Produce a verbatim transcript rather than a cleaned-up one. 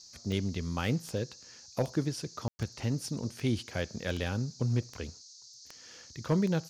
neben dem Mindset auch gewisse Kompetenzen und Fähigkeiten erlernen und mitbringen. Die Kombination